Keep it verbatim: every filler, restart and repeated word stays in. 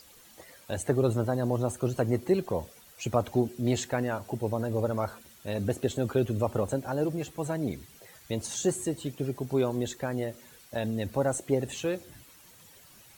Z tego rozwiązania można skorzystać nie tylko w przypadku mieszkania kupowanego w ramach bezpiecznego kredytu dwa procent, ale również poza nim. Więc wszyscy ci, którzy kupują mieszkanie po raz pierwszy,